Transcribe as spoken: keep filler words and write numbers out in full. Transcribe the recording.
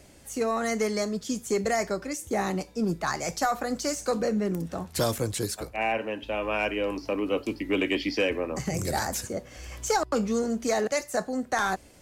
delle amicizie ebraico-cristiane in Italia. Ciao Francesco, benvenuto. Ciao Francesco. Ciao Carmen, ciao Mario, un saluto a tutti quelli che ci seguono. Grazie. Siamo giunti alla terza puntata